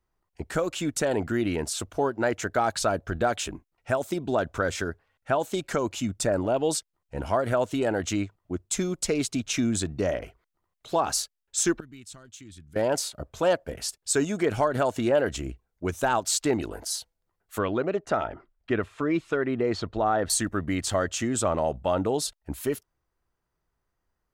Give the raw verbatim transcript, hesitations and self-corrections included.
And Co Q ten ingredients support nitric oxide production, healthy blood pressure, healthy Co Q ten levels, and heart-healthy energy with two tasty chews a day. Plus, SuperBeets Heart Chews Advance are plant-based, so you get heart-healthy energy without stimulants. For a limited time, get a free thirty-day supply of SuperBeets Heart Chews on all bundles and fifty